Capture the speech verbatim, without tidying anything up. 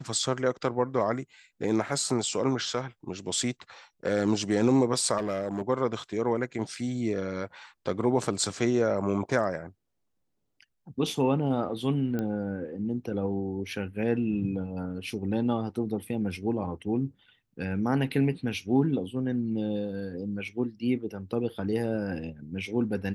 تفسر لي اكتر برضو يا علي، لان حاسس ان السؤال مش سهل مش بسيط. آه، مش بينم بس على مجرد اختيار، ولكن في آه، تجربة فلسفية ممتعة يعني. بص، هو انا اظن آه، ان انت لو شغال آه، شغلانه هتفضل فيها مشغول على طول. آه، معنى كلمه مشغول، اظن ان آه، المشغول دي بتنطبق عليها مشغول بدنيا